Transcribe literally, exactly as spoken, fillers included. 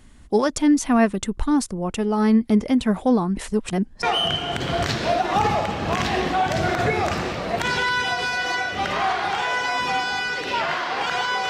All attempts, however, to pass the waterline and enter Holland vloekten.